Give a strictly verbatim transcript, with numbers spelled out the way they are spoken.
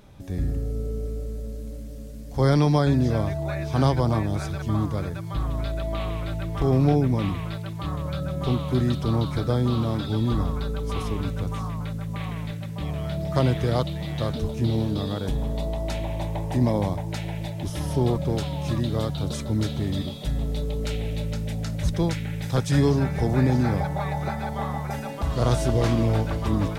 で小屋の前には花々が咲き乱れ、と思う間にコンクリートの巨大なゴミがそそり立つ。かねてあった時の流れ、今はうっそうと霧が立ち込めている。ふと立ち寄る小舟にはガラス張りの海と